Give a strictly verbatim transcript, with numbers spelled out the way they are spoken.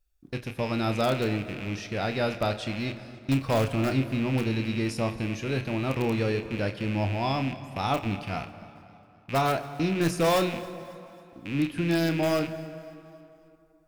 اتفاق نظر داریم روش که اگه از بچگی این کارتونا این فیلم ها مدل دیگه ساخته میشد احتمالا رویای کودکی ماها هم فرق میکرد و این مثال میتونه ما